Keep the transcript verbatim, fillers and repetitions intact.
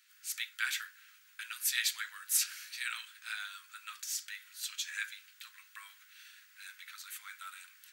speak better, enunciate my words, you know, um, and not to speak with such a heavy Dublin brogue, uh, because I find that um,